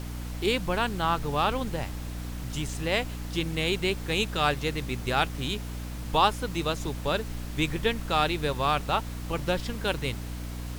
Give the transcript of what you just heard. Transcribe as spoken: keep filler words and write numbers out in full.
एह् बड़ा नागवार होंदा ऐ जिसलै चेन्नई दे केईं कालजें दे विद्यार्थी बस दिवस उप्पर विघटनकारी ब्यहार दा प्रदर्शन करदे न।